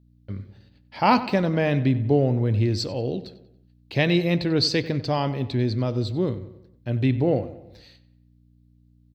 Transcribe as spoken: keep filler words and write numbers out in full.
How can a man be born when he is old? Can he enter a second time into his mother's womb and be born?